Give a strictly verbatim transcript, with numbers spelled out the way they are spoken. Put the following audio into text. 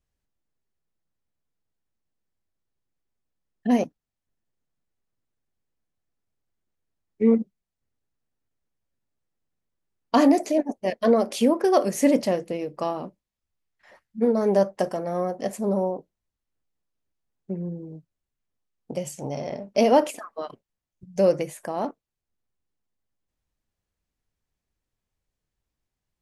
はい。うん。あ、なっちゃいます。あの、記憶が薄れちゃうというか、どんなんだったかな。でその、うん、ですね。え、脇さんはどうですか？